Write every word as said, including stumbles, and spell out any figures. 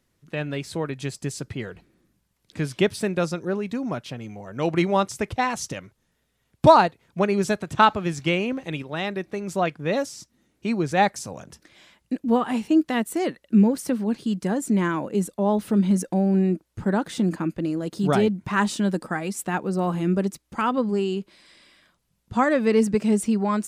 then they sort of just disappeared. Because Gibson doesn't really do much anymore. Nobody wants to cast him. But when he was at the top of his game and he landed things like this, he was excellent. Well, I think that's it. Most of what he does now is all from his own production company. Like he right. did Passion of the Christ. That was all him. But it's probably... part of it is because he wants